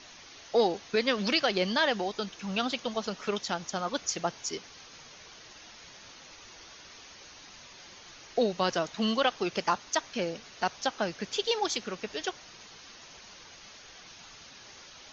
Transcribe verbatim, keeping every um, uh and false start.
어, 왜냐면 우리가 옛날에 먹었던 경양식 돈가스는 그렇지 않잖아. 그치? 맞지? 오, 맞아. 동그랗고 이렇게 납작해. 납작하게. 그 튀김옷이 그렇게 뾰족,